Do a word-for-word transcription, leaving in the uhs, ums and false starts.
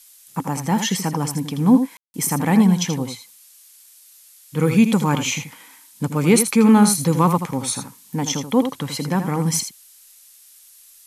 Опоздавший согласно кивнул, и собрание началось. «Дорогие товарищи, на повестке у нас два вопроса», — начал тот, кто всегда брал на себя.